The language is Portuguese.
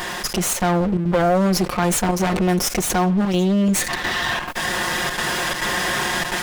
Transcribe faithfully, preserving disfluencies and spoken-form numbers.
que são bons e quais são os alimentos que são ruins.